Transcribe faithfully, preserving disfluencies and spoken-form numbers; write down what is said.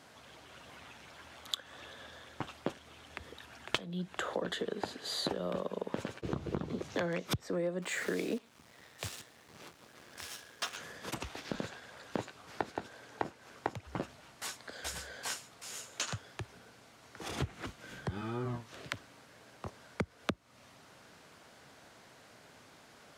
I need torches, so... Alright, so we have a tree.